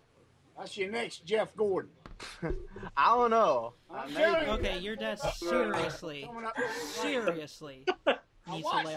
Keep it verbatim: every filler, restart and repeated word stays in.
That's your next Jeff Gordon. I don't know. I'm telling you. Okay, your dad seriously, seriously needs to lay